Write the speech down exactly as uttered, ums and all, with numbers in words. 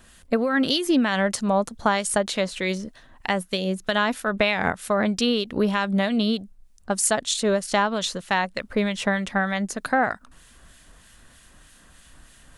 It were an easy matter to multiply such histories as these, but I forbear, for indeed we have no need of such to establish the fact that premature interments occur.